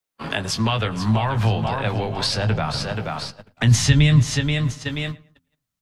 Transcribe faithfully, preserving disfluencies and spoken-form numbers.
And his mother marveled at what was said about him. And Simeon, Simeon, Simeon